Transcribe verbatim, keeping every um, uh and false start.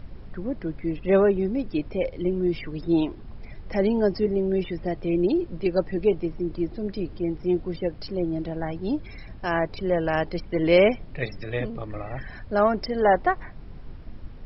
to to rewa yumi jite lingwi shuyin. Taringa zu lingwi shusateni, diga pyoge desinti sumti kenzin kushak tile nyandalayin, tile la tashdele. Tashdele pamala. Laon tila ta.